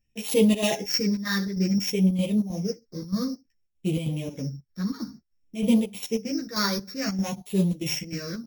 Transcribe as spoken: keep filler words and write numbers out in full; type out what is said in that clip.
Seminer, seminerde benim seminerim olur, bunu bilemiyorum. Tamam. Ne demek istediğimi gayet iyi anlattığımı düşünüyorum.